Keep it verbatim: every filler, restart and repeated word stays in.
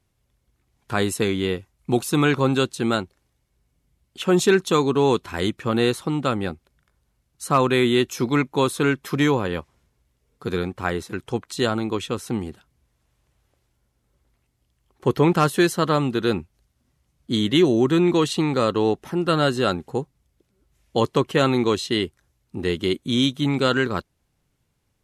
다윗에 의해 목숨을 건졌지만 현실적으로 다윗 편에 선다면 사울에 의해 죽을 것을 두려워하여 그들은 다윗을 돕지 않은 것이었습니다. 보통 다수의 사람들은 이 일이 옳은 것인가로 판단하지 않고 어떻게 하는 것이 내게 이익인가를 갖